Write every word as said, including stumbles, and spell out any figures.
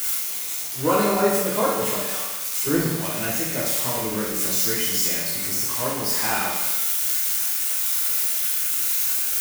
running away from the Cardinals right now. There isn't one, and I think that's probably where the frustration stands, because the Cardinals have